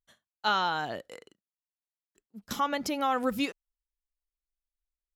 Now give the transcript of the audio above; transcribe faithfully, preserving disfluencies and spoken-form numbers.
uh, commenting on review.